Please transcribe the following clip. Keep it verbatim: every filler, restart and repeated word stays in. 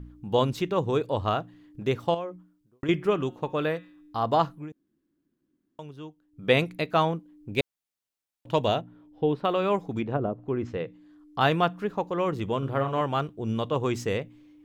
বঞ্চিত হৈ অহা দেশৰ দৰিদ্ৰ লোকসকলে আৱাসগৃহ, সংযোগ, বেংক একাউণ্ট, গেছ অথবা শৌচালয়ৰ সুবিধা লাভ কৰিছে। আই মাতৃসকলৰ জীৱন ধাৰণৰ মান উন্নত হৈছে।